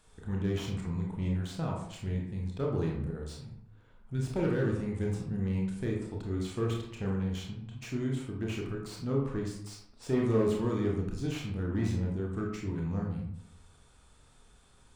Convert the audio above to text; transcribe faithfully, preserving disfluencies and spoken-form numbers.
recommendation from the Queen herself, which made things doubly embarrassing. But in spite of everything, Vincent remained faithful to his first determination to choose for bishoprics no priests save those worthy of the position by reason of their virtue and learning.